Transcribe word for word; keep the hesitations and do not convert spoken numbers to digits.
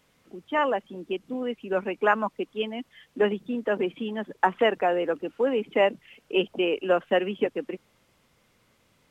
escuchar las inquietudes y los reclamos que tienen los distintos vecinos acerca de lo que puede ser este, los servicios que prestan.